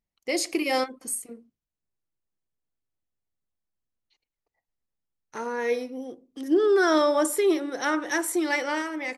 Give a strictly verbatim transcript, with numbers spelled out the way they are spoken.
Desde criança, assim. Ai, n- não, assim, a- assim, lá, lá na minha